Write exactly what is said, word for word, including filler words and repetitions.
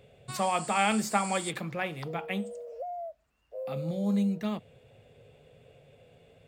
So I, I understand why you're complaining, but ain't a mourning dove.